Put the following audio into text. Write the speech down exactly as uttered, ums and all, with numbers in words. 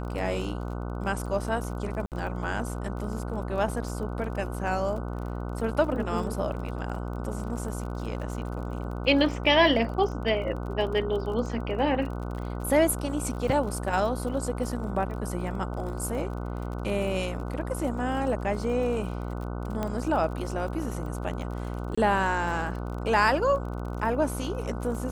que hay más cosas y quiere caminar más, entonces como que va a ser súper cansado, sobre todo porque no vamos a dormir nada, entonces no sé si quieras ir conmigo. Y nos queda lejos de donde nos vamos a quedar. ¿Sabes qué? Ni siquiera he buscado, solo sé que es en un barrio que se llama Once, eh, creo que se llama la calle, no, no es Lavapiés, Lavapiés es en España, la, la algo, algo así, entonces